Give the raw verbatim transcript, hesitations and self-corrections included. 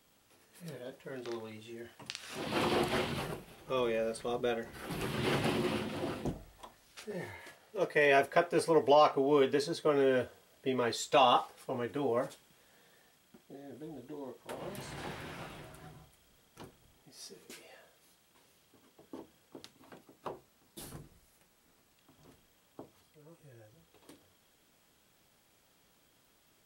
Yeah, that turns a little easier. Oh yeah, that's a lot better. There. Okay, I've cut this little block of wood. This is going to be my stop for my door. Yeah, bring the door across. Let's see. Oh, yeah.